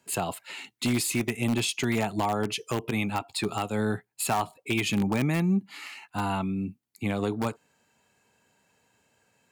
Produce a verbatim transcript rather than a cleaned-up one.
itself. Do you see the industry at large opening up to other South Asian women? Um, you know, like what?